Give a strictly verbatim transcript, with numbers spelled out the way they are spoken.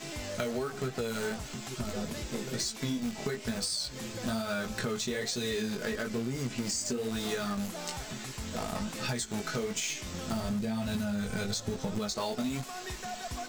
I worked with a, uh, a speed and quickness uh, coach. He actually is, I, I believe he's still the um, um, high school coach um, down in a, at a school called West Albany.